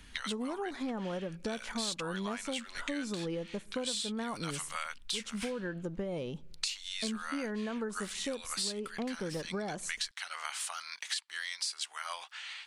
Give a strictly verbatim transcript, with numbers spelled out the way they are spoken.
The little hamlet of Dutch Harbor nestled cozily at the foot of the mountains, which bordered the bay. And here numbers of ships lay anchored at rest. Makes it kind of a fun experience as well.